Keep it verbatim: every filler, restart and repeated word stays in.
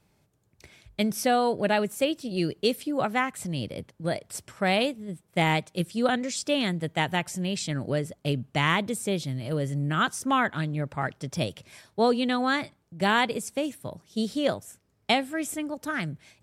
And so what I would say to you, if you are vaccinated, let's pray that if you understand that that vaccination was a bad decision, it was not smart on your part to take. Well, you know what? God is faithful. He heals every single time.